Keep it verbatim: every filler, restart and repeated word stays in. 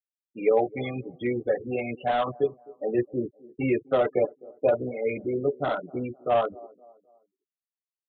Ethiopian, the Jews that he encountered, and this is he is circa seventy A D. Look on these stars.